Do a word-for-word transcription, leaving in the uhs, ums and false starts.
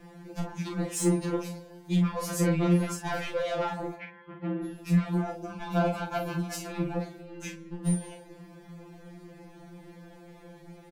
Entramos por el centro y vamos a hacer líneas arriba y abajo. Para cantar la canción.